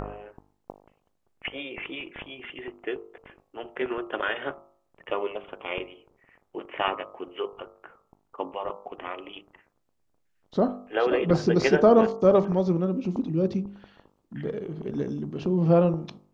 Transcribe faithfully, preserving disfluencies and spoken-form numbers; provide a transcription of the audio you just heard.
في في في في ستات ممكن وانت معاها تكون نفسك عادي وتساعدك وتزقك تكبرك وتعليك. صح لو صح لقيت بس نفسك بس كده تعرف تعرف معظم اللي انا بشوفه دلوقتي ب- اللي بشوفه فعلا